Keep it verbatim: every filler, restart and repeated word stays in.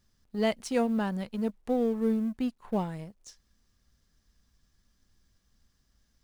Let your manner in a ballroom be quiet.